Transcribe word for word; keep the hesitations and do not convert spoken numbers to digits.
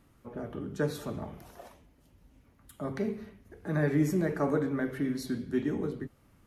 tattoo just for now. Okay, and the reason I covered in my previous video was because